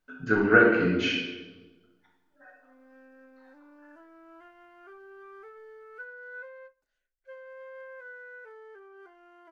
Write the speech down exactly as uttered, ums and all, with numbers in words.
The wreckage.